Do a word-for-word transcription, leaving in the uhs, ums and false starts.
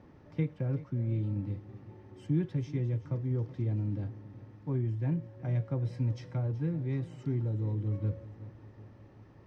Tekrar kuyuya indi. Suyu taşıyacak kabı yoktu yanında. O yüzden ayakkabısını çıkardı ve suyla doldurdu.